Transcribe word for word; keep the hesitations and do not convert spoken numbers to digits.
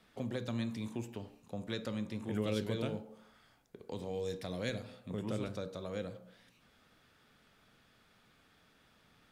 Completamente injusto, completamente injusto. ¿En lugar de Cota? O, o de Talavera, incluso de Talavera. hasta de Talavera.